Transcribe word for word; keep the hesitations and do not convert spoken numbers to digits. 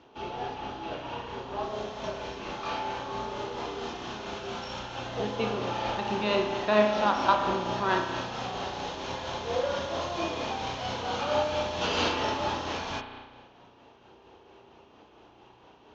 Let's see if I can get a better shot up in the front.